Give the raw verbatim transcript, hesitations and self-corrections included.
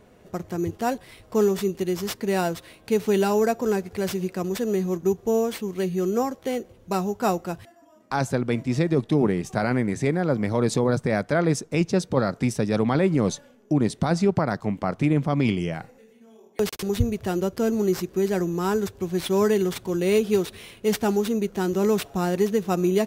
departamental con los intereses creados, que fue la obra con la que clasificamos el mejor grupo subregión norte, Bajo Cauca. Hasta el veintiséis de octubre estarán en escena las mejores obras teatrales hechas por artistas yarumaleños, un espacio para compartir en familia. Estamos invitando a todo el municipio de Yarumal, los profesores, los colegios, estamos invitando a los padres de familia